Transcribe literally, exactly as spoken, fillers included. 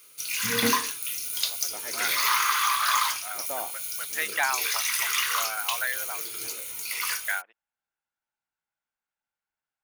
แล้วก็เหมือนใช้กาวของตัวเอาไลเออร์เรากาว